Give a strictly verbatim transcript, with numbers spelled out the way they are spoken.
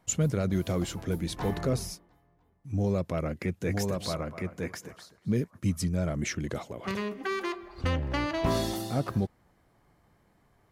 უსმენთ რადიო თავისუფლების პოდკასტს მოლაპარაკე ტექსტებს. მოლაპარაკე ტექსტებს. მე ბიძინა რამიშვილი გახლავართ. აქ